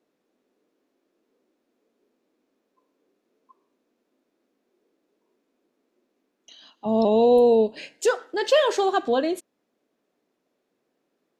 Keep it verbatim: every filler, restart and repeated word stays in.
哦，就那这样说的话，柏林